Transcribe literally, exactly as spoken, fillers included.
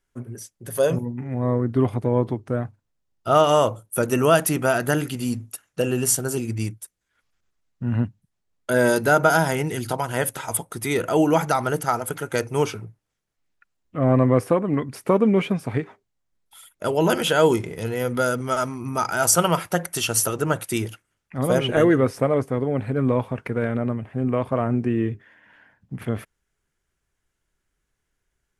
انت فاهم. ويديله خطوات وبتاع. اه اه، فدلوقتي بقى ده الجديد، ده اللي لسه نازل جديد. مهم. آه ده بقى هينقل طبعا، هيفتح افاق كتير. اول واحده عملتها على فكره كانت نوشن. آه، انا بستخدم بتستخدم نوشن صحيح؟ آه والله مش قوي يعني، ب... ما... ما... اصل انا ما احتجتش استخدمها كتير. انا مش فاهم قوي، لان بس انا بستخدمه من حين لاخر كده يعني. انا من حين لاخر عندي في